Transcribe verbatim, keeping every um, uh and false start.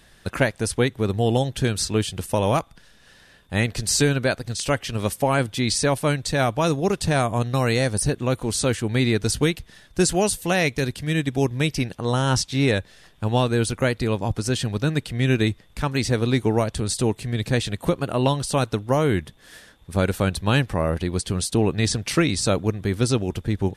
The crack this week with a more long-term solution to follow up, and concern about the construction of a five G cell phone tower by the water tower on Norrie Ave has hit local social media this week. This was flagged at a community board meeting last year, and while there was a great deal of opposition within the community, companies have a legal right to install communication equipment alongside the road. Vodafone's main priority was to install it near some trees so it wouldn't be visible to people